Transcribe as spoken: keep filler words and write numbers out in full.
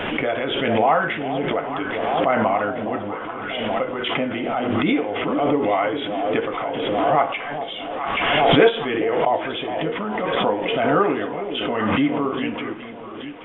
that has been largely neglected by modern woodworkers, but which can be ideal for otherwise difficult projects. This video offers a different approach than earlier ones, going deeper into